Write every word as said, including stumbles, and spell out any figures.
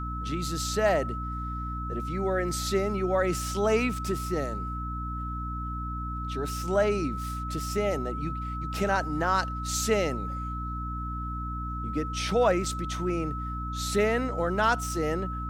Jesus said that if you are in sin, you are a slave to sin. That you're a slave to sin, that you, you cannot not sin. You get choice between sin or not sin,